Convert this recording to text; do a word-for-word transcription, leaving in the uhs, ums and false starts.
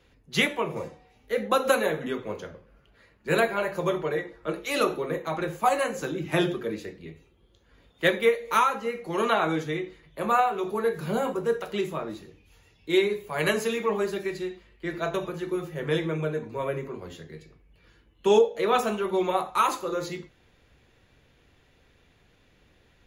જે પણ હોય એ બધાને આ વિડીયો પહોંચાડો, જેના કારણે ખબર પડે અને એ લોકોને આપણે ફાઇનાન્શિયલી હેલ્પ કરી શકીએ. કેમ કે આ જે કોરોના આવ્યો છે એમાં લોકોને ઘણા બધા તકલીફ આવી છે. એ ફાઇનાન્શિયલી પણ હોઈ શકે છે કે કાં તો પછી કોઈ ફેમિલી મેમ્બરને ગુમાવવાની પણ હોઈ શકે છે. તો એવા સંજોગોમાં આ સ્કોલરશિપ